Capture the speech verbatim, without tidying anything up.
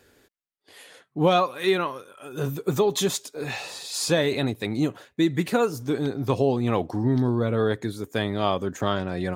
Well, you know, they'll just say anything, you know, be because the the whole, you know, groomer rhetoric is the thing. Oh, they're trying to, you know